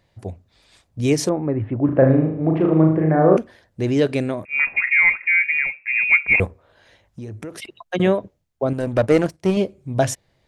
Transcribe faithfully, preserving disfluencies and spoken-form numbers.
po. Y eso me dificulta a mí mucho como entrenador debido a que no... Y el próximo año, cuando Mbappé no esté, va a ser